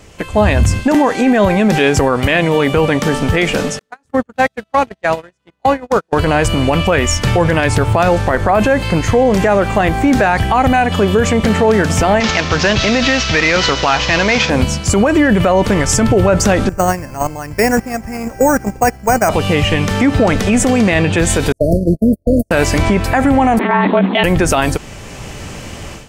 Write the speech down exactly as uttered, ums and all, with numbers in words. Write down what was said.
to clients. No more emailing images or manually building presentations. Password-protected project galleries keep all your work organized in one place. Organize your files by project, control and gather client feedback, automatically version control your design, and present images, videos, or flash animations. So whether you're developing a simple website design, an online banner campaign, or a complex web application, Viewpoint easily manages the design review process and keeps everyone on track with getting designs.